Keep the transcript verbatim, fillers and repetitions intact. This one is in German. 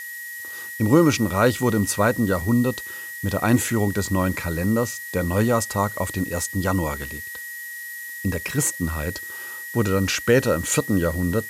Im Römischen Reich wurde im zweiten Jahrhundert mit der Einführung des neuen Kalenders der Neujahrstag auf den ersten Januar gelegt. In der Christenheit wurde dann später im vierten Jahrhundert